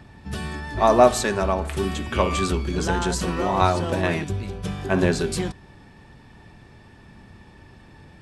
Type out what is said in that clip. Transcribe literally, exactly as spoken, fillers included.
I love seeing that old footage of Cold Jizzle because they're just a wild band, and there's a